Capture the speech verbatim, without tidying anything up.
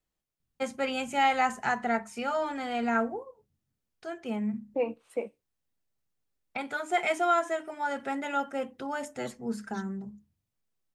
experiencia de las atracciones, de la U, ¿tú entiendes? Sí, sí. Entonces, eso va a ser como depende de lo que tú estés buscando.